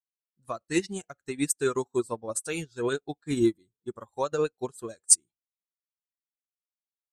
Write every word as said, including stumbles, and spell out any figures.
Два тижні активісти руху з областей жили у Києві і проходили курс лекцій.